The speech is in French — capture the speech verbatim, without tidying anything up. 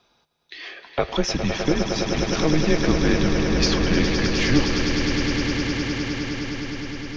Après ses défaites, il travailla comme aide au ministre de l'Agriculture.